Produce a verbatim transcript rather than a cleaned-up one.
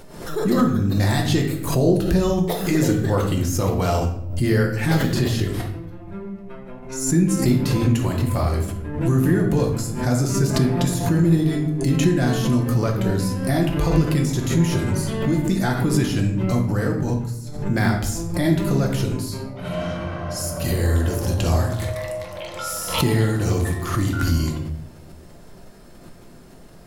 Your magic cold pill isn't working so well. Here, have a tissue. Since eighteen twenty-five, Revere Books has assisted discriminating international collectors and public institutions with the acquisition of rare books, maps, and collections. Scared of the dark? Scared of creepy